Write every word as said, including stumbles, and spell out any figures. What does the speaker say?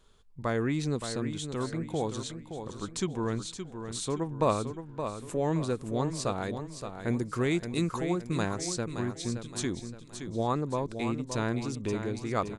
by reason of some disturbing causes, a protuberance, a sort of bud, forms at one side, and the great inchoate mass separates into two, one about eighty times as big as the other.